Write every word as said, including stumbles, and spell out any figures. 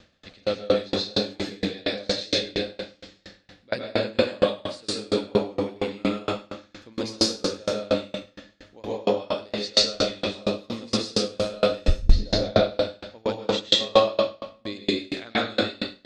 الكتاب المقدس في الآيات الشهيدة بعد أن نقرأ السبب الأول والإيمان ثم السبب الثاني وهو الإحسان إلى الخلق ثم السبب الثالث وهو الاشتغال بعمل